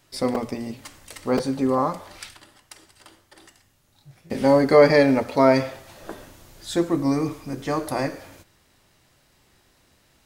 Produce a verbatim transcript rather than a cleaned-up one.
some of the residue off. Okay, now we go ahead and apply super glue, the gel type.